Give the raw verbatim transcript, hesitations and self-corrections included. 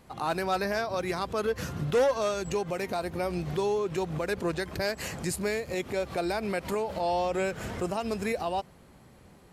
आने वाले हैं और यहाँ पर दो जो बड़े कार्यक्रम दो जो बड़े प्रोजेक्ट हैं जिसमें एक कल्याण मेट्रो और प्रधानमंत्री आवास